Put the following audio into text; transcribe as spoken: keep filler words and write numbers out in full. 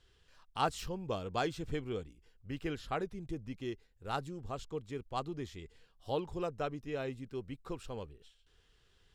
আজ সোমবার বাইশে ফেব্রুয়ারি বিকেল সাড়ে তিনটের দিকে রাজু ভাস্কর্যের পাদদেশে হল খোলার দাবিতে আয়োজিত বিক্ষোভ সমাবেশ